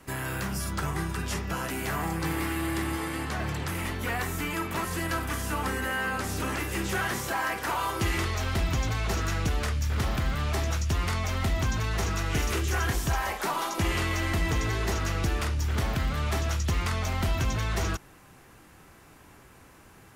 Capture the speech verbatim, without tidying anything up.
So come put your body on me. Yeah, I see you posting up with someone else, so if you try to slide, call me. If you try to slide, call me.